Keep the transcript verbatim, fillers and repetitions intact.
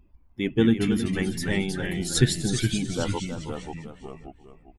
the ability to maintain a consistent heat level